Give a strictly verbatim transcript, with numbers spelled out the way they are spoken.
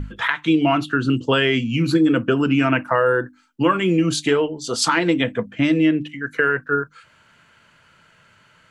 packing monsters in play, using an ability on a card, learning new skills, assigning a companion to your character.